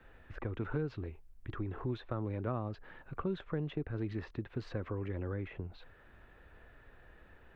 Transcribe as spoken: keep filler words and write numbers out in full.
Scout of Hursley, between whose family and ours a close friendship has existed for several generations.